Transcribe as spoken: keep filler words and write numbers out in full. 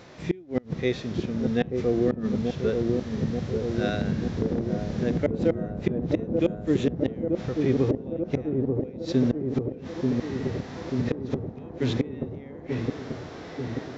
few worm casings from the natural worms, but uh, of course there are a few dead gophers in there for people who like having weights in their food. Because when gophers get in here,